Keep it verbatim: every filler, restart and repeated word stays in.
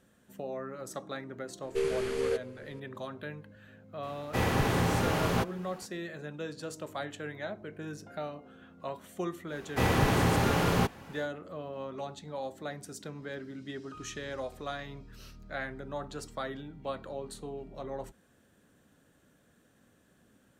for uh, supplying the best of Bollywood and Indian content. Uh, uh, I will not say Xender is just a file sharing app. It is a, a full-fledged system. They are uh, launching an offline system where we'll be able to share offline, and not just file but also a lot of